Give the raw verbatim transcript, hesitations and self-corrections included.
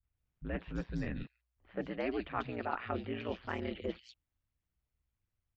Let's listen in. So today we're talking about how digital signage is